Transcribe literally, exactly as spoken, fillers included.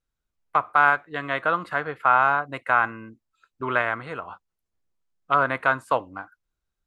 ประปายังไงก็ต้องใช้ไฟฟ้าในการดูแลไม่ใช่เหรอเออในการส่งอ่ะ